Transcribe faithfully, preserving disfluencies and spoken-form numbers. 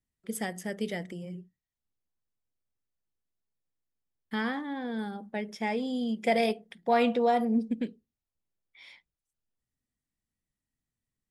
के साथ साथ ही जाती है। हाँ, परछाई, करेक्ट, पॉइंट वन।